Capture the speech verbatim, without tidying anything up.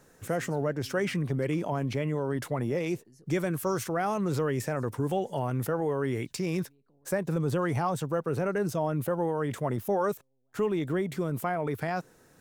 Professional Registration Committee on January twenty-eighth, given first-round Missouri Senate approval on February eighteenth, sent to the Missouri House of Representatives on February twenty-fourth, truly agreed to and finally passed